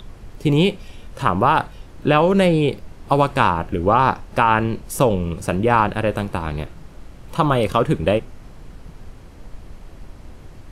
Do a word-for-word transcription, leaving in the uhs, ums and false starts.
ทีนี้ถามว่าแล้วในอวกาศหรือว่าการส่งสัญญาณอะไรต่างๆเนี่ยทำไมเขาถึงได้